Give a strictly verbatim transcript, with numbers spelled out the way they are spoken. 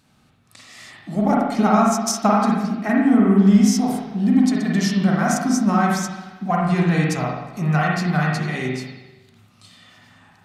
Robert Claas started the annual release of limited edition Damascus knives one year later, in nineteen ninety-eight.